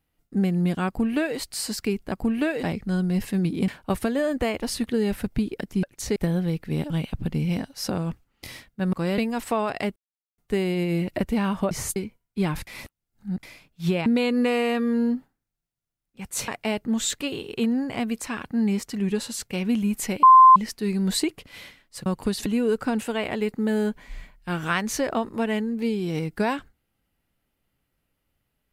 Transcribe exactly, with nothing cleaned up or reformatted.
Men mirakuløst, så skete der kuløst ikke noget med familien. Og forleden dag, der cyklede jeg forbi, og de er stadigvæk ved at reagere på det her. Så man må gå i fingre for, at, øh, at det har holdt i aften. Ja, men øh, jeg tænker, at måske inden at vi tager den næste lytter, så skal vi lige tage et lille stykke musik. Så må Kryds for lige ud og konferere lidt med Rense om, hvordan vi øh, gør.